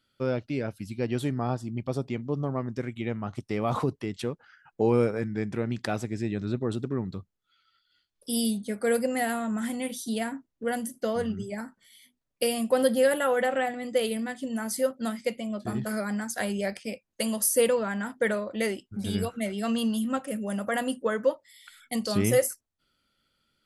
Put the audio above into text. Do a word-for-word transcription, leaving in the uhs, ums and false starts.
de actividad física. Yo soy más así, mis pasatiempos normalmente requieren más que esté bajo techo o en- dentro de mi casa, qué sé yo. Entonces por eso te pregunto. Y yo creo que me daba más energía durante todo el Ujú. día. Eh, cuando llega la hora realmente de irme al gimnasio, no es que tengo Sí, tantas ganas, hay días que tengo cero ganas, pero le di- en serio. digo, me digo a mí misma que es bueno para mi cuerpo. Sí. Entonces